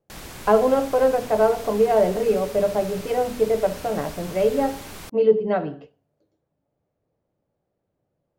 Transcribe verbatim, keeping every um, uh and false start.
Algunos fueron rescatados con vida del río, pero fallecieron siete personas, entre ellas Milutinović.